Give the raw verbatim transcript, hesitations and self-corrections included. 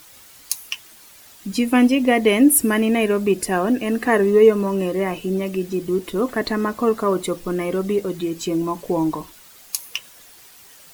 Jivanjee Gardens mani Nairobi town en kar yueyo mong'ere ahinya gi ji duto kata ma korka ochopo Nairobi odiochieng' mokwongo.